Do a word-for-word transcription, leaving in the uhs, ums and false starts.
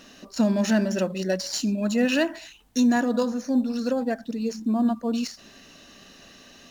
co możemy zrobić dla dzieci i młodzieży, i Narodowy Fundusz Zdrowia, który jest monopolistą